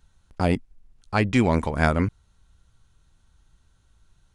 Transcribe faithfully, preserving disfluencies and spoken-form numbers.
I, I do, Uncle Adam.